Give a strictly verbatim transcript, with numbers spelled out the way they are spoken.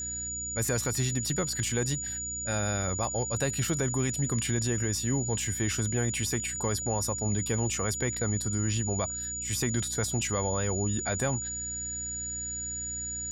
bah, c'est la stratégie des petits pas, parce que tu l'as dit. Euh, bah, t'as quelque chose d'algorithmique, comme tu l'as dit avec le S E O, quand tu fais les choses bien et que tu sais que tu corresponds à un certain nombre de canons, tu respectes la méthodologie, bon bah, tu sais que de toute façon, tu vas avoir un R O I à terme.